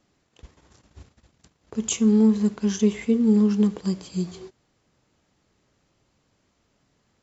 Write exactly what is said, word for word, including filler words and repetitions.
почему за каждый фильм нужно платить